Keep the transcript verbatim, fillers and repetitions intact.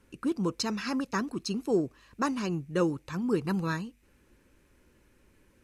Nghị quyết một trăm hai mươi tám của Chính phủ ban hành đầu tháng mười năm ngoái.